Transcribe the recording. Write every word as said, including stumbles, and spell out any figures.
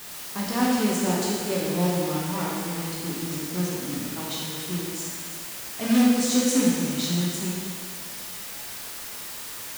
I doubt he has got too great a hold on my heart for him to be easy presently if I should refuse. And yet it's just information, isn't he?